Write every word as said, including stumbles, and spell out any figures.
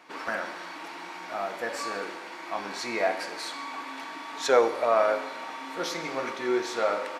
printer. Uh, that's uh, on the Z-axis. So uh, first thing you want to do is uh,